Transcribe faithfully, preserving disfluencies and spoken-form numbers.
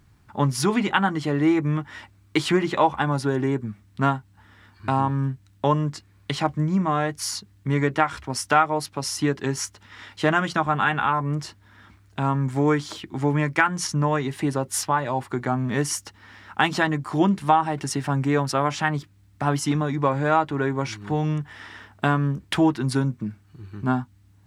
Und so wie die anderen dich erleben, ich will dich auch einmal so erleben. Ne? Mhm. Ähm, und ich habe niemals mir gedacht, was daraus passiert ist. Ich erinnere mich noch an einen Abend, ähm, wo, ich, wo mir ganz neu Epheser zwei aufgegangen ist. Eigentlich eine Grundwahrheit des Evangeliums, aber wahrscheinlich habe ich sie immer überhört oder übersprungen. Mhm. Ähm, Tod in Sünden. Mhm. Ne?